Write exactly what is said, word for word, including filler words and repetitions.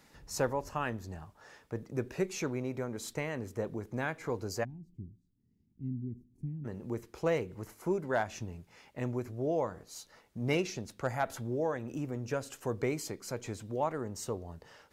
several times now. But the picture we need to understand is that with natural disasters, and with famine, with plague, with food rationing, and with wars, nations perhaps warring even just for basics such as water and so on,